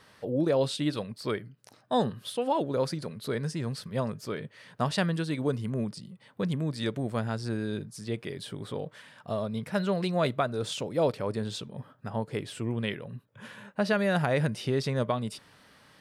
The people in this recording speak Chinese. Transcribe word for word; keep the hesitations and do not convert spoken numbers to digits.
无聊是一种罪。嗯，说话无聊是一种罪，那是一种什么样的罪？然后下面就是一个问题募集，问题募集的部分它是直接给出说，呃，你看中另外一半的首要条件是什么？然后可以输入内容。它下面还很贴心的帮你